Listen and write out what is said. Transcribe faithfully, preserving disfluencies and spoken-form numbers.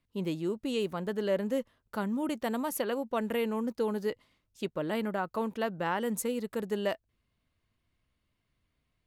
இந்த யுபிஐ வந்ததுல இருந்து கண்மூடித்தனமா செலவு பண்றேனோன்னு தோணுது. இப்பல்லாம் என்னோட அக்கவுண்ட்ல பேலன்ஸே இருக்கறது இல்ல.